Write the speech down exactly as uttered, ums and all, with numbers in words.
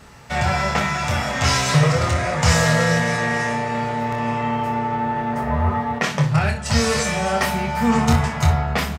Hancur hatiku